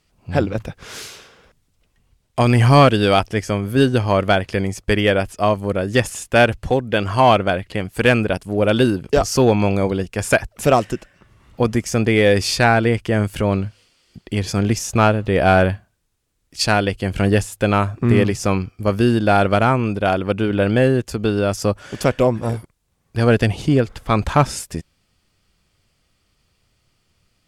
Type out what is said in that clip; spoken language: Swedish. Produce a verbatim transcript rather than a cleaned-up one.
Mm. Helvete. Ja, ni hör ju att liksom vi har verkligen inspirerats av våra gäster. Podden har verkligen förändrat våra liv ja. på så många olika sätt. För alltid. Och liksom det är kärleken från er som lyssnar. Det är kärleken från gästerna. Mm. Det är liksom vad vi lär varandra eller vad du lär mig, Tobias. Och, och tvärtom. Ja. Det har varit en helt fantastisk